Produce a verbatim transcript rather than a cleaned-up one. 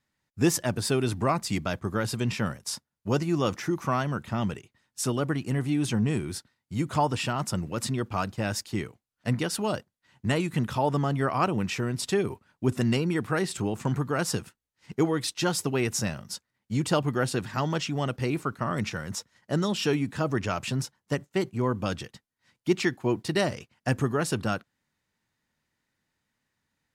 This episode is brought to you by Progressive Insurance. Whether you love true crime or comedy, celebrity interviews or news, you call the shots on what's in your podcast queue. And guess what? Now you can call them on your auto insurance too with the Name Your Price tool from Progressive. It works just the way it sounds. You tell Progressive how much you want to pay for car insurance, and they'll show you coverage options that fit your budget. Get your quote today at progressive dot com.